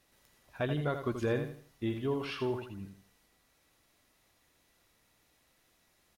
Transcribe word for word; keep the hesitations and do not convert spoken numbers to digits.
Halima Kotzen et Liu Shaoyin.